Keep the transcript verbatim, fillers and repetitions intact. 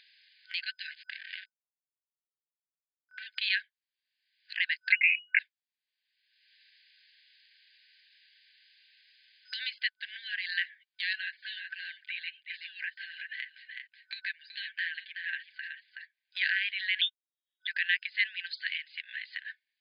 Nicotazione. Mattia. Rimettergate. Omistettu nuorille, joilla on SoundCloud-tili ja suoratoimet. Kokemusta on täälläkin päässä. Ja äidilleni, joka näki sen minussa ensimmäisenä.